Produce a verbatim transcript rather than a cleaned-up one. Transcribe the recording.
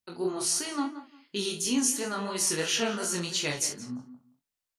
дорогому сыну, единственному и совершенно замечательному.